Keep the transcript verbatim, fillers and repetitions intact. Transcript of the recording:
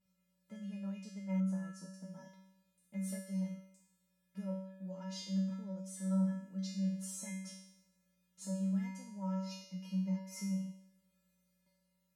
Then he anointed the man's eyes with the mud, and said to him, "Go, wash in the pool of Siloam," which means sent. So he went and washed and came back seeing.